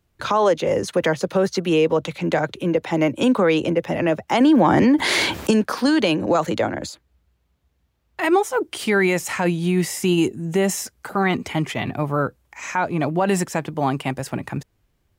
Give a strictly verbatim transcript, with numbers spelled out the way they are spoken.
colleges, which are supposed to be able to conduct independent inquiry, independent of anyone, including wealthy donors. I'm also curious how you see this current tension over how, you know, what is acceptable on campus when it comes